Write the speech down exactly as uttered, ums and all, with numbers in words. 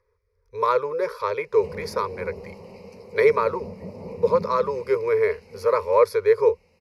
مالو نے خالی ٹوکری سامنے رکھ دی۔ نہیں مالو، بہت آلو اگے ہوئے ہیں، ذرا غور سے دیکھو۔